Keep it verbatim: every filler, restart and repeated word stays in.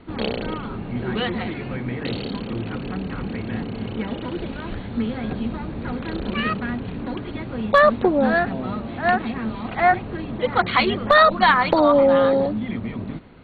余太公要去美麗處方做減身減肥咩？有保證咯，美麗處方瘦身保養班，保證一個月瘦身效果。睇下我，呢個睇唔到㗎，呢個係嘛？